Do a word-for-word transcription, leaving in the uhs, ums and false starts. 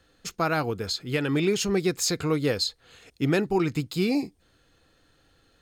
τους παράγοντες για να μιλήσουμε για τις εκλογές. Οι μεν πολιτικοί